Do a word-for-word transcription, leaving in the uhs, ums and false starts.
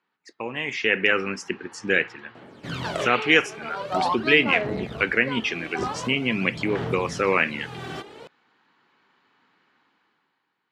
Исполняющий обязанности Председателя. Соответственно, выступления будут ограничены разъяснением мотивов голосования.